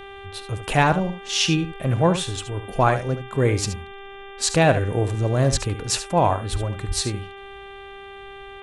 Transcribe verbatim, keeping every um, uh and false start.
of cattle, sheep, and horses were quietly grazing, scattered over the landscape as far as one could see.